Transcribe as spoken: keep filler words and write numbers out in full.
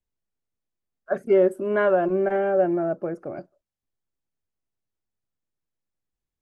Así es, nada, nada, nada puedes comer.